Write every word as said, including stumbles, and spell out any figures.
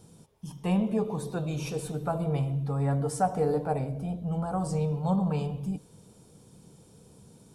Il tempio custodisce sul pavimento e addossati alle pareti numerosi monumenti